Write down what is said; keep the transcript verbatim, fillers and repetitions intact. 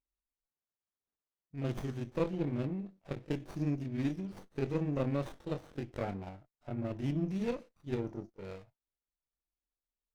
Majoritàriament, aquests individus eren de mescla africana, ameríndia i europea.